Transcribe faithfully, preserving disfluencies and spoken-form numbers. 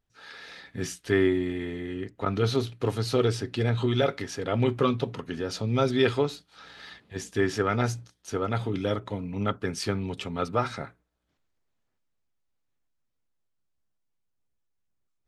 Este, cuando esos profesores se quieran jubilar, que será muy pronto porque ya son más viejos, este, se van a, se van a jubilar con una pensión mucho más baja.